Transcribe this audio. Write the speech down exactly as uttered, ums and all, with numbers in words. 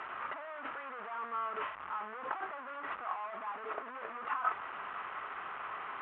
Totally free to download. Um, we'll put the links for all of that. It, your, your top